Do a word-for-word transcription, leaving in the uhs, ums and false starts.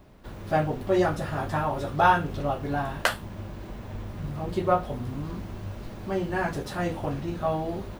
แฟนผมพยายามจะหาทางออกจากบ้านตลอดเวลาเขาคิดว่าผมไม่น่าจะใช่คนที่เขา